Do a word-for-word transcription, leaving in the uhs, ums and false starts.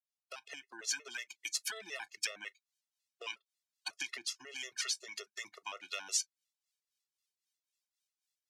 that paper is in the link. It's purely academic, but I think it's really interesting to think about it as